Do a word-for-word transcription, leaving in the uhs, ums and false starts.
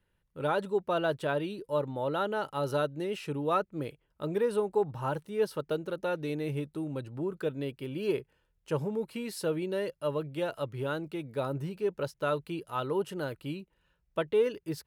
राजगोपालाचारी और मौलाना आज़ाद ने शुरुआत में अंग्रेज़ों को भारतीय स्वतंत्रता देने हेतु मजबूर करने के लिए चहुँमुखी सविनय अवज्ञा अभियान के गांधी के प्रस्ताव की आलोचना की, पटेल इसके